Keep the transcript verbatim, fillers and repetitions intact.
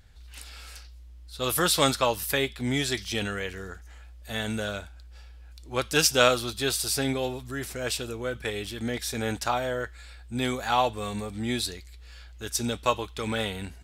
So the first one's called Fake Music Generator, and uh, what this does with just a single refresh of the web page, it makes an entire new album of music that's in the public domain.